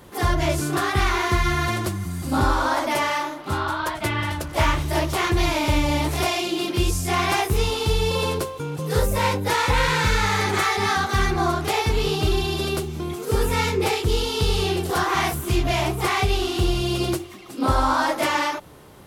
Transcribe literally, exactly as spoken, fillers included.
تا بشمارم مادر مادر ده تا کمه خیلی بیشتر از این. دوست دارم علاقمو ببین تو زندگیم تو هستی بهترین مادر.